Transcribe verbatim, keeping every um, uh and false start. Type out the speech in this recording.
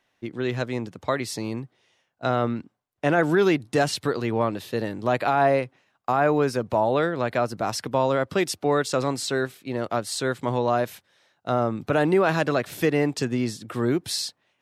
really heavy into the party scene. Um, and I really desperately wanted to fit in. Like I, I was a baller. Like I was a basketballer. I played sports. I was on surf. You know, I've surfed my whole life. Um, but I knew I had to like fit into these groups.